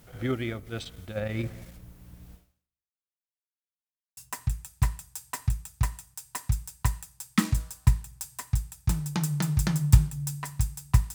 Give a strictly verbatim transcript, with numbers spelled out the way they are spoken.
beauty of this day.